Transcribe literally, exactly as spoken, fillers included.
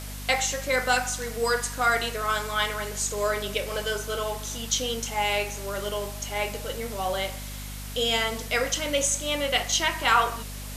Extra Care Bucks rewards card either online or in the store, and you get one of those little keychain tags or a little tag to put in your wallet. And every time they scan it at checkout,